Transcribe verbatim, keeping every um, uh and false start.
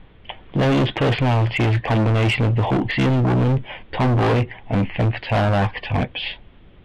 Layla's personality is a combination of the Hulk's young woman, tomboy, and femme fatale archetypes.